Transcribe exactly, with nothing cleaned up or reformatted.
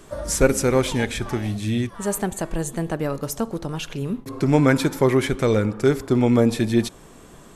Serce rośnie, jak się to widzi. Zastępca prezydenta Białegostoku Tomasz Klim. W tym momencie tworzą się talenty, w tym momencie dzieci